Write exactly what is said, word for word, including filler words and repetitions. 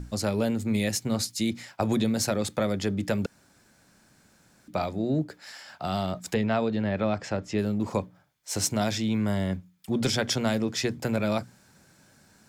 ozaj len v miestnosti a budeme sa rozprávať, že by tam pavúk a v tej návodenej relaxácii jednoducho sa snažíme udržať čo najdlhšie ten relax